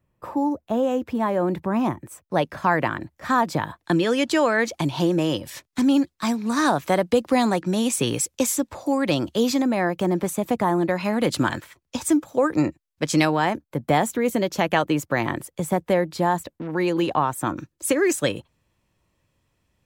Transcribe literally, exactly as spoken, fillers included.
Cool A A P I-owned brands like Cardon, Kaja, Amelia George, and Hey Mave. I mean, I love that a big brand like Macy's is supporting Asian American and Pacific Islander Heritage Month. It's important. But you know what? The best reason to check out these brands is that they're just really awesome. Seriously.